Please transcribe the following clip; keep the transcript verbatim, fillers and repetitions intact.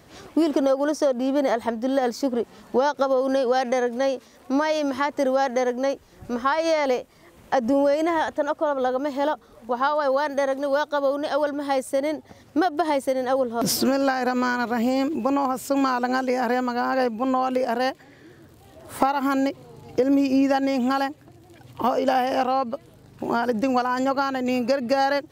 wiilka noogula soo dhiibinay alxamdulilah alshukri waa qabownay waa dharagnay may maxaa tir waa dharagnay maxaa yeelay adduun weynaha tan oo kale laga ma helo waxa way waan dharagnay waa qabownay awal ma haysanin ma bahaysanin awal hor bismillaahir rahmaanir rahiim buno hasmaalan ali are magaaga buno ali are farahani ilmi iidani ngalen oo ilaahay roob waalidin wala ñogaana ni gargaaren